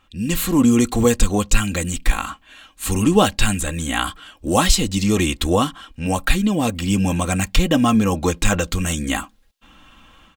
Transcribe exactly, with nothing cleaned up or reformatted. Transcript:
Nĩ bũrũri ũrĩkũ wetagwo Tanganyika? Bũrũri wa Tanzania wacenjirio rĩtwa mwaka-inĩ wa ngiri ĩmwe magana kenda ma mĩrongo ĩtandatũ na inya.